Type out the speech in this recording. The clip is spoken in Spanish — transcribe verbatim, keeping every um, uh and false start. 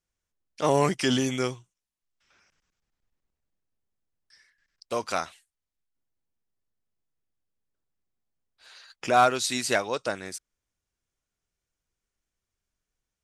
Ay, qué lindo. Toca. Claro, sí, se agotan. Es